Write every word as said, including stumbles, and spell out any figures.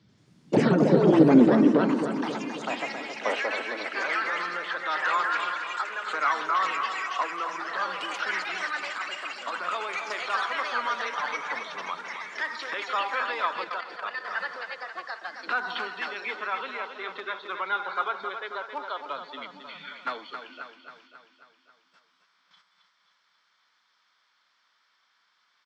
تاسو چې دې دغه سره غلي یاست یو چې تاسو دربانه ته خبر شوی ته دا ټول کارونه سیمه نعوذ بالله